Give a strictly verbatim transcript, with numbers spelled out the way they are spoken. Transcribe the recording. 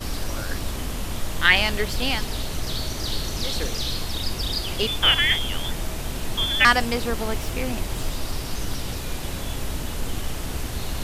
I understand. Misery. It's not a miserable experience.